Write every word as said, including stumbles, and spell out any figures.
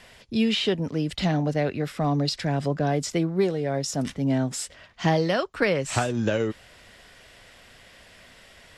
You shouldn't leave town without your Frommer's travel guides. They really are something else. Hello, Chris. Hello.